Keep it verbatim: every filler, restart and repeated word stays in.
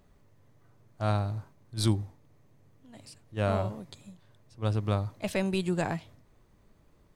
uh, zoo. Nice. Ya. Oh, okay. Sebelah-sebelah. F and B juga eh?